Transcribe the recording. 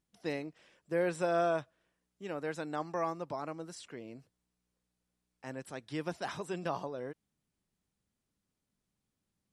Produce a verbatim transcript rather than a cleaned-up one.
thing, there's a, you know, there's a number on the bottom of the screen, and it's like, give a thousand dollars.